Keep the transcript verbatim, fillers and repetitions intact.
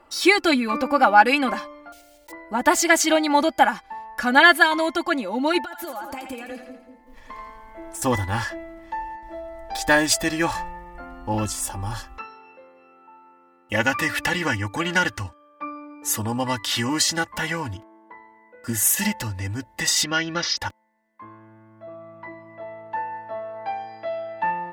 ヒューという男が悪いのだ。私が城に戻ったら必ずあの男に重い罰を与えてやる。そうだな。期待してるよ、王子様。やがて二人は横になると、そのまま気を失ったようにぐっすりと眠ってしまいました。